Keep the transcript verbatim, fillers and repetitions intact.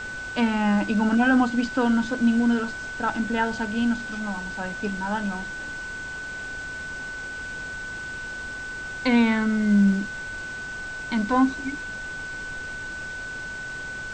Eh, y como no lo hemos visto nosotros, ninguno de los empleados aquí, nosotros no vamos a decir nada ni vamos a... Eh, entonces...